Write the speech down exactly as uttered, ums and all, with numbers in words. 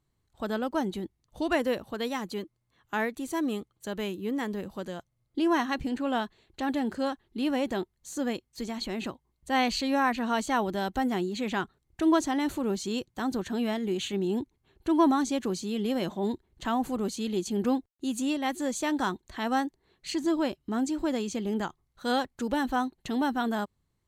获得了冠军，湖北队获得亚军，而第三名则被云南队获得。另外还评出了张振科、李伟等四位最佳选手。在十月二十号下午的颁奖仪式上，中国残联副主席、党组成员吕世明、中国盲协主席李伟红、常务副主席李庆忠以及来自香港、台湾、狮子会、盲基会的一些领导和主办方、承办方的